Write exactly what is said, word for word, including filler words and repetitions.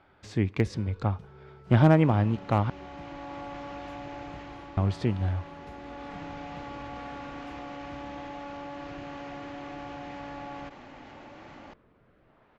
수 있겠습니까? 하나님 아니까 나올 수 있나요?